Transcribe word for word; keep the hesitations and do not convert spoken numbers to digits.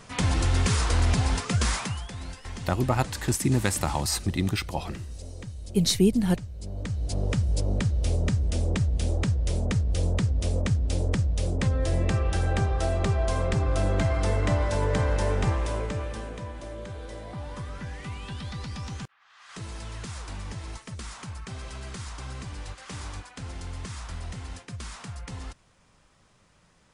Darüber hat Christine Westerhaus mit ihm gesprochen. In Schweden hat